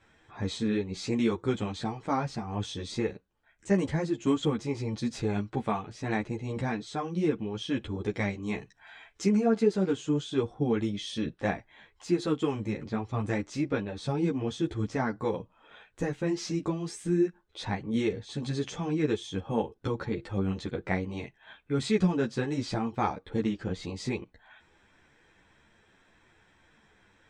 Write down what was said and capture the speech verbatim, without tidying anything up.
还是你心里有各种想法想要实现？在你开始着手进行之前，不妨先来听听看商业模式图的概念。今天要介绍的书是《获利世代》，介绍重点将放在基本的商业模式图架构，在分析公司、产业甚至是创业的时候，都可以套用这个概念，有系统的整理想法，推理可行性。